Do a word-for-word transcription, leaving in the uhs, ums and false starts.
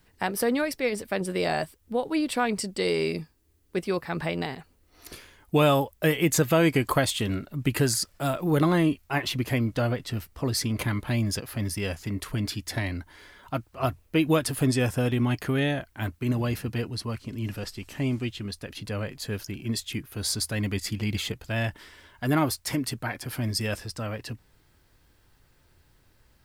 Um, so in your experience at Friends of the Earth, what were you trying to do with your campaign there? Well, it's a very good question because uh, when I actually became Director of Policy and Campaigns at Friends of the Earth in twenty ten, I'd, I'd be, worked at Friends of the Earth early in my career. I'd been away for a bit, was working at the University of Cambridge and was Deputy Director of the Institute for Sustainability Leadership there. And then I was tempted back to Friends of the Earth as Director